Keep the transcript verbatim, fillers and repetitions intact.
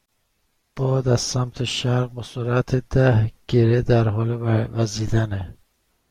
باد از سمت شرق با سرعت ده گره در حال وزیدنه.